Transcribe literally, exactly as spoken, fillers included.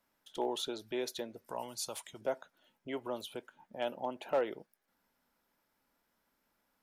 Stores is based in the province of Quebec, New Brunswick and Ontario.